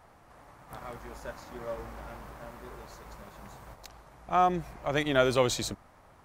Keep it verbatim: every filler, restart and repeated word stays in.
How do you assess your own and, and the other Six Nations? Um, I think, you know, there's obviously some